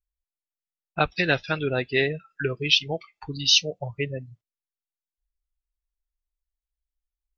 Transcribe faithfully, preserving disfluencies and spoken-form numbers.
Après la fin de la guerre, le régiment prit position en Rhénanie.